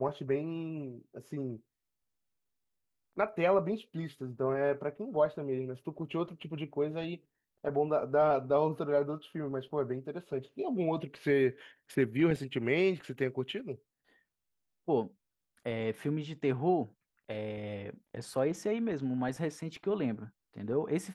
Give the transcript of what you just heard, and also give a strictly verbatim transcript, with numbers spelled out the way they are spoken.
morte bem, assim, na tela, bem explícitas. Então é pra quem gosta mesmo, né? Se tu curtir outro tipo de coisa, aí é bom dar, dar, dar outra olhada em outros filmes, mas, pô, é bem interessante. Tem algum outro que você, que você viu recentemente, que você tenha curtido? Pô, é, filmes de terror é, é só esse aí mesmo, o mais recente que eu lembro, entendeu? Esse